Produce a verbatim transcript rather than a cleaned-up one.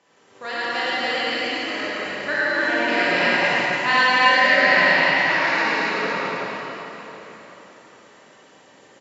Front ventilated inventory. Curtain head airbags. Passenger airbag. Traction control.